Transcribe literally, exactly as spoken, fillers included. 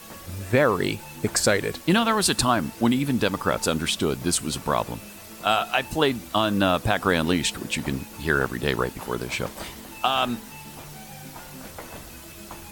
very excited. You know, there was a time when even Democrats understood this was a problem. Uh, I played on uh, Pat Gray Unleashed, which you can hear every day right before this show. Um,